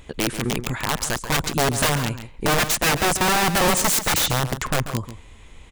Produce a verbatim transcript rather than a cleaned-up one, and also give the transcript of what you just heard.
Lay for me, perhaps, I caught Eve's eye, in which there was more than a suspicion of a twinkle.